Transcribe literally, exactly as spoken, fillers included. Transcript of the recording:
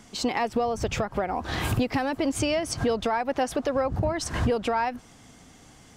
as well as a truck rental. You come up and see us, you'll drive with us with the road course, you'll drive